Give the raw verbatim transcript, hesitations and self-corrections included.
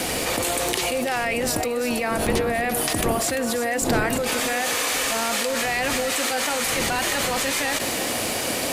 Hey guys, तो यहाँ पे जो है प्रोसेस जो है स्टार्ट हो चुका है। ब्लो ड्रायर हो चुका था, उसके बाद का प्रोसेस है।